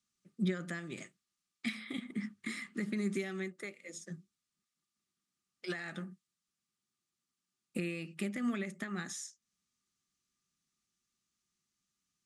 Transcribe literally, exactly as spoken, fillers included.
Yo también. Definitivamente eso. Claro. Eh, ¿qué te molesta más?